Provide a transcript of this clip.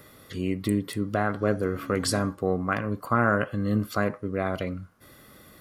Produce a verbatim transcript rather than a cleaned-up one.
Due to bad weather, for example, might require an in-flight rerouting.